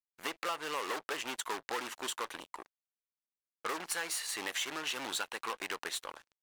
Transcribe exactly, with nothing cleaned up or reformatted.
vyplavilo loupežnickou polívku z kotlíku. Rumcajs si nevšiml, že mu zateklo i do pistole.